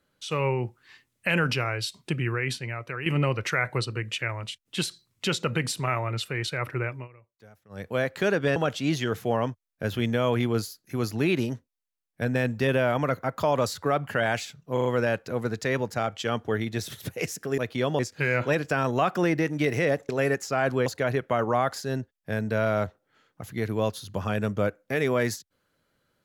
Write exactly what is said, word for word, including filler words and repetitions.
so energized to be racing out there, even though the track was a big challenge. Just just a big smile on his face after that moto. Definitely. Well, it could have been much easier for him. As we know, he was he was leading, and then did a I'm gonna I call it a scrub crash over that over the tabletop jump where he just basically like he almost yeah. laid it down. Luckily, didn't get hit. He laid it sideways. Got hit by Roczen, and uh, I forget who else was behind him. But anyways,